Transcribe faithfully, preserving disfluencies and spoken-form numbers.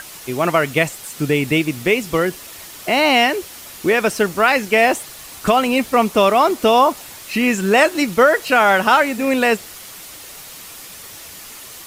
one of our guests today, David Basebird. And we have a surprise guest calling in from Toronto. She is Leslie Burchard. How are you doing, Leslie?